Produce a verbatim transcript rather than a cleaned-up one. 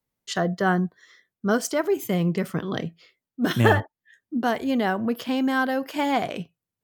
I'd done most everything differently. But, yeah. but, you know, we came out okay.